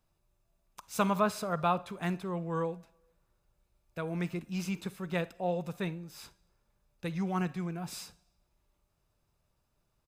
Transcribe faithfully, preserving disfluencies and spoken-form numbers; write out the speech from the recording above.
Some of us are about to enter a world that will make it easy to forget all the things that you want to do in us.